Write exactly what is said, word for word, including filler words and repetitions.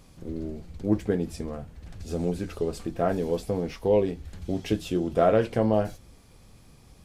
u udžbenicima za muzičko vaspitanje u osnovnoj školi učeći u daraljkama